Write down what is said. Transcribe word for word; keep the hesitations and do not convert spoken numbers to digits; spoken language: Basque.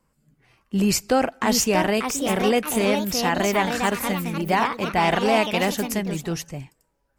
Listor asiarrek erletzeen sarreran jartzen dira eta erleak erasotzen dituzte.